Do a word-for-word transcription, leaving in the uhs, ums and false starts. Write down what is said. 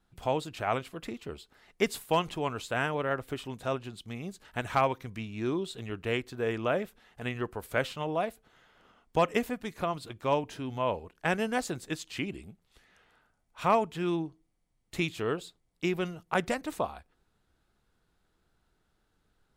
pose a challenge for teachers. It's fun to understand what artificial intelligence means and how it can be used in your day-to-day life and in your professional life. But if it becomes a go-to mode, and in essence it's cheating, how do teachers even identify